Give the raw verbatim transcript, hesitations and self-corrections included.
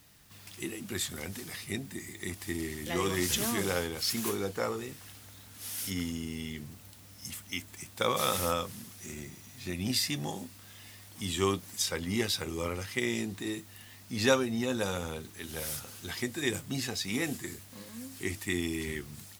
Era impresionante la gente. Este, la yo de hecho fui a la de las cinco de la tarde y, y, y estaba eh, llenísimo y yo salía a saludar a la gente y ya venía la, la, la gente de las misas siguientes. Uh-huh. Este,